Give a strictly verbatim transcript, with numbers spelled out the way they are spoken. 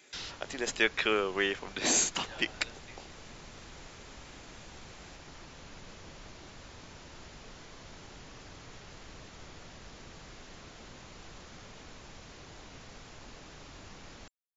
I think let's steer clear away from this topic.